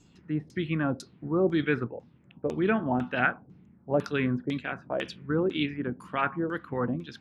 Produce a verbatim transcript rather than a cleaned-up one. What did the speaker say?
these speaking notes will be visible, but we don't want that. Luckily in Screencastify, it's really easy to crop your recording. Just